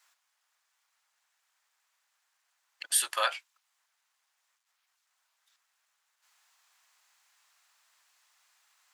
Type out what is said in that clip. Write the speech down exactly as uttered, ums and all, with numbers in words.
Süper.